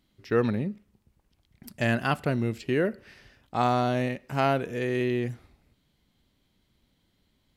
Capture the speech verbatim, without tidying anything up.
Germany. And after I moved here, I had a